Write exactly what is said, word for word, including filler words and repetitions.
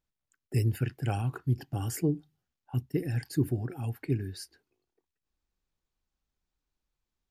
Den Vertrag mit Basel hatte er zuvor aufgelöst.